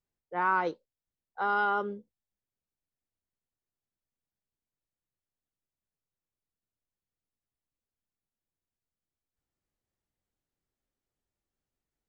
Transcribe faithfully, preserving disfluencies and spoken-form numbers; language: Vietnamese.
Rồi. Ờ,